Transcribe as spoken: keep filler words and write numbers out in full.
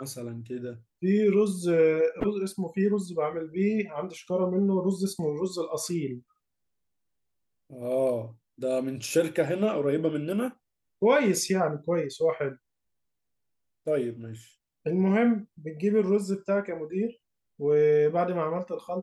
مثلا كده. في رز رز اسمه في رز بعمل بيه عندي شكارة منه، رز اسمه الرز الأصيل. اه، ده من شركة هنا قريبة مننا. كويس يعني، كويس هو حلو. طيب ماشي. المهم بتجيب الرز بتاعك يا مدير، وبعد ما عملت الخلطة